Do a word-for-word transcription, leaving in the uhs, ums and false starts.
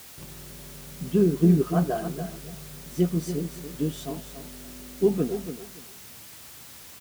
deux rue Radal, zéro sept, deux cents Aubenas.